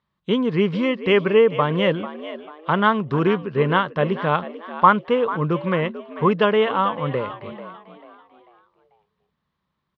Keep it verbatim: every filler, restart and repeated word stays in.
ᱤᱧ ᱨᱤᱵᱷᱤᱭ ᱴᱮᱵ ᱨᱮ ᱵᱟᱧᱮᱞ ᱟᱱᱟᱜ ᱫᱩᱨᱤᱵ ᱨᱮᱱᱟᱜ ᱛᱟᱹᱞᱤᱠᱟ ᱯᱟᱱᱛᱮ ᱩᱰᱩᱠ ᱢᱮ, ᱦᱩᱭ ᱫᱟᱲᱮᱭᱟᱜᱼᱟ ᱚᱸᱰᱮ ᱾